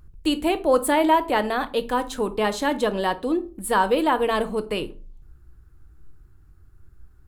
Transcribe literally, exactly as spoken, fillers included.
तिथे पोचायला त्यांना एका छोट्याशा जंगलातून जावे लागणार होते.